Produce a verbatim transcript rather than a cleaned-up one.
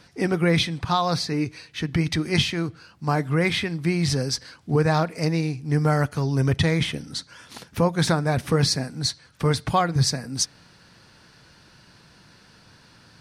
immigration policy should be to issue migration visas without any numerical limitations. Focus on that first sentence, first part of the sentence.